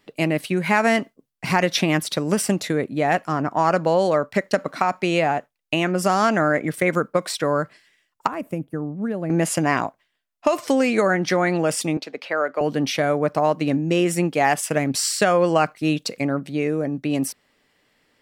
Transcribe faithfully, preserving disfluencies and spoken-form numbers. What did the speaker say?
And if you haven't had a chance to listen to it yet on Audible or picked up a copy at Amazon or at your favorite bookstore, I think you're really missing out. Hopefully you're enjoying listening to The Kara Goldin Show with all the amazing guests that I'm so lucky to interview and be inspired.